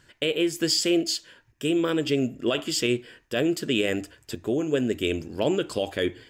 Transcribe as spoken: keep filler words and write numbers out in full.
It is the Saints game managing, like you say, down to the end to go and win the game, run the clock out,